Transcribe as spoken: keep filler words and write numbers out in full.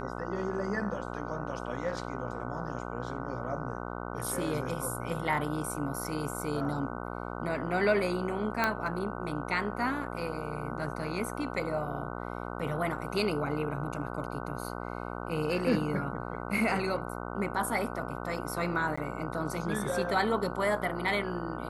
Esté yo ahí leyendo, estoy con Dostoyevsky, los demonios, pero ese es muy grande. Ese sí, es, es, es larguísimo, sí, sí, ah. no, no, no lo leí nunca. A mí me encanta eh, Dostoyevsky, pero, pero bueno, tiene igual libros mucho más cortitos. Eh, he leído algo. Me pasa esto, que estoy, soy madre, entonces sí, necesito ya, ya. algo que pueda terminar en,